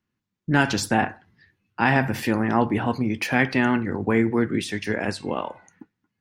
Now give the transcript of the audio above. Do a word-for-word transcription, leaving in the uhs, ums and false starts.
Not just that, I have a feeling I'll be helping you track down your wayward researcher as well.